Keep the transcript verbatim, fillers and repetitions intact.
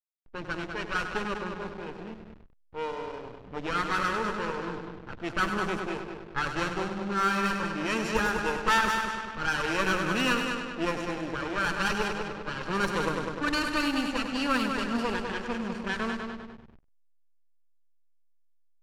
pensamiento de cada quien, entonces, ¿sí? o lo lleva mal a uno, pero aquí estamos este, haciendo una era convivencia, de paz, para vivir en armonía, y el que va a la calle, personas que son. Con esta iniciativa, en términos de la cárcel, mostraron